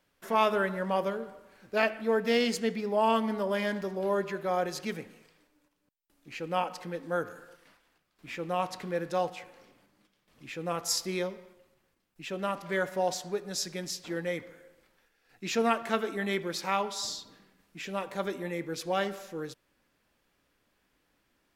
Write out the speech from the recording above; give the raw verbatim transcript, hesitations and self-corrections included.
father and your mother, that your days may be long in the land the Lord your God is giving you. You shall not commit murder. You shall not commit adultery. You shall not steal. You shall not bear false witness against your neighbor. You shall not covet your neighbor's house. You shall not covet your neighbor's wife or his